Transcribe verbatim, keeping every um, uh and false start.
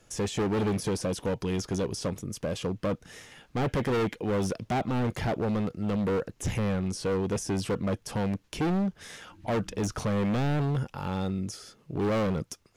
issue. It would have been Suicide Squad Blaze because it was something special. But my pick of the week was Batman Catwoman number ten. So this is written by Tom King. Art is Clay Mann, and we are in it.